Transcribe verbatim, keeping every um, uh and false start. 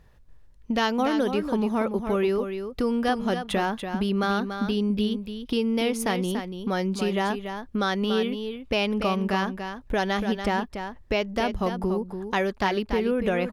ডাঙৰ নদীসমূহৰ উপৰিও তুঙ্গাভদ্ৰা, বিমা, ডিণ্ডি, কিন্নেৰসাণী, মঞ্জিৰা, মানিৰ, পেনগংগা, প্ৰণাহিতা, পেড্ডাভগু আৰু তালিপেৰুৰ দৰে